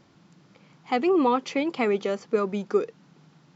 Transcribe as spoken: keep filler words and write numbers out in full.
Having more train carriages will be good